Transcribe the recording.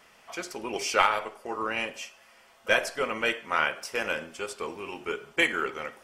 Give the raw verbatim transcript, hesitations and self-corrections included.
just a little shy of a quarter inch. That's going to make my tenon just a little bit bigger than a